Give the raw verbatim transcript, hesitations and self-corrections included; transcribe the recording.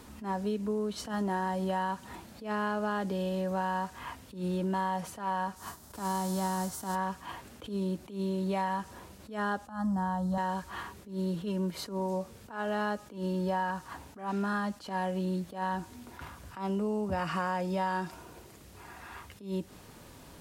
Navibhusanaya Yavadeva Imasa Tayasa Titiya Yapanaya Vihimsu Paratiya Brahmachariya Anugahaya